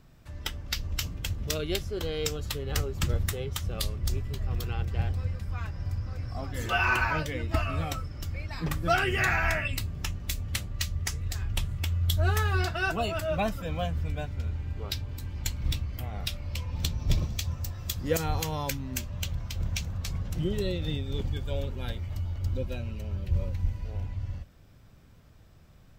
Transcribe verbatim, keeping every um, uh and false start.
Well, yesterday was Rinaldo's birthday, so we can comment on that. Okay. Okay. No. Wait, Benson, Benson, Benson. What? Uh, yeah. Um. Usually, you don't like doesn't know.